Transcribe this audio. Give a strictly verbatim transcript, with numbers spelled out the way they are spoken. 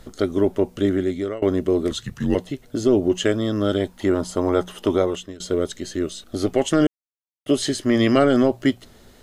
група привилегировани български пилоти за обучение на реактивен самолет в тогавашния Съветски съюз. Започнали си с минимален опит